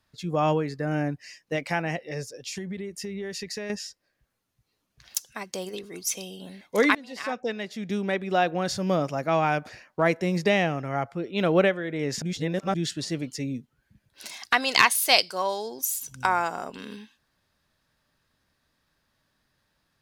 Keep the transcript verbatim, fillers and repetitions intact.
that you've always done that kind of is attributed to your success? My daily routine. Or even I mean, just something I, that you do maybe like once a month. Like, oh, I write things down, or I put, you know, whatever it is. You should do specific to you. I mean, I set goals. Um,